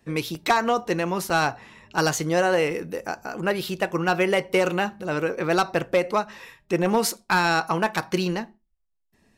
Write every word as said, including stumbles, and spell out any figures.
mexicano tenemos a, a la señora de, de a una viejita con una vela eterna, de la vela perpetua. Tenemos a, a una Catrina,